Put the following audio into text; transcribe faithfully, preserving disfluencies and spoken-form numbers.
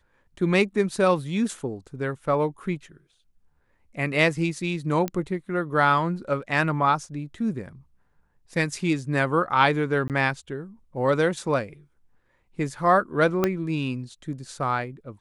to make themselves useful to their fellow creatures, and as he sees no particular grounds of animosity to them, since he is never either their master or their slave, his heart readily leans to the side of